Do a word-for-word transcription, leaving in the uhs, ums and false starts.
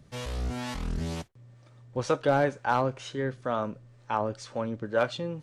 What's up guys, Alex here from Alex twenty Productions.